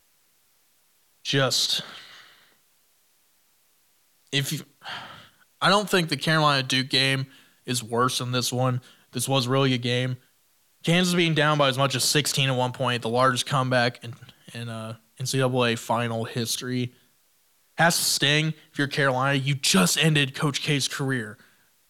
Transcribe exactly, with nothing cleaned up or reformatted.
just if you, I don't think the Carolina Duke game is worse than this one. This was really a game. Kansas being down by as much as sixteen at one point, the largest comeback in in uh, N C double A final history, has to sting. If you're Carolina, you just ended Coach K's career.